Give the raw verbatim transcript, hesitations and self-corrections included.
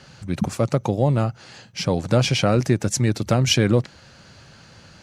בתקופת הקורונה, שהעובדה ששאלתי את עצמי את אותם שאלות,